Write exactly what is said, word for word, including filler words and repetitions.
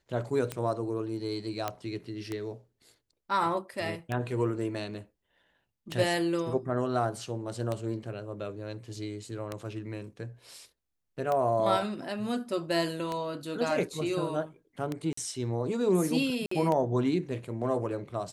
tra cui ho trovato quello lì dei, dei gatti che ti dicevo, Ah, ok. e anche quello dei meme. Cioè, si si Bello. comprano là, insomma, se no su internet, vabbè, ovviamente si, si trovano facilmente. Però, Ma è è molto bello lo sai che giocarci. costano ta- Io tantissimo? Io avevo di comprare sì, un Monopoli, perché un Monopoli è un classico.